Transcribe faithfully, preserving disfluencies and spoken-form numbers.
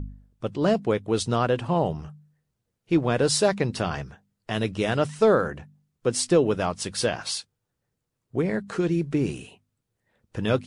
but Lamp-Wick was not at home. He went a second time, and again a third, but still without success. Where could he be? Pinocchio